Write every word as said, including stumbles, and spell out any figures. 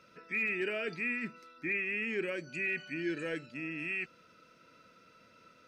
Пироги, пироги, пироги.